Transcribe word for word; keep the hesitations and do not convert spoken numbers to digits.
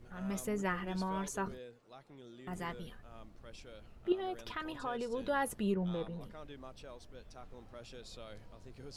مثل زهرمار ساخت عذبیان. بیایید کمی هالیوود رو از بیرون ببینیم.